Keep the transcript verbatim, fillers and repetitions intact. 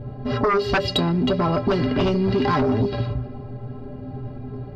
for system development in the island.